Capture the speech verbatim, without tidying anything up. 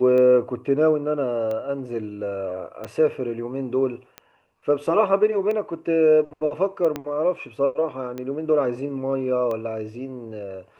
وكنت ناوي ان انا انزل آه، اسافر اليومين دول. فبصراحة بيني وبينك كنت بفكر، ما اعرفش بصراحة، يعني اليومين دول عايزين مية ولا عايزين